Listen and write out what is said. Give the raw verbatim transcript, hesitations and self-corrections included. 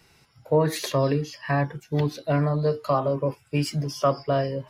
Coach Solis had to choose another color of which the supplier